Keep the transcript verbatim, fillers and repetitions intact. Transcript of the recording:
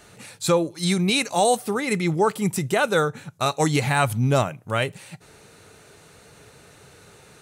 So you need all three to be working together, uh, or you have none, right?